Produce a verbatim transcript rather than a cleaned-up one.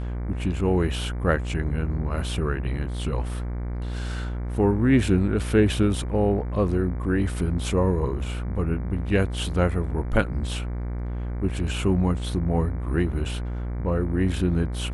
which is always scratching and lacerating itself. For a reason it faces all other grief and sorrows, but it begets that of repentance, which is so much the more grievous by reason its